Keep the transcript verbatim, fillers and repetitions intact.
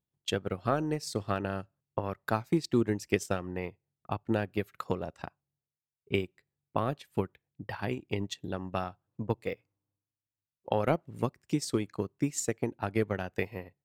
जब रोहान ने सुहाना और काफी स्टूडेंट्स के सामने अपना गिफ्ट खोला था, एक पांच फुट ढाई इंच लंबा बुके। और अब वक्त की सुई को तीस सेकंड आगे बढ़ाते हैं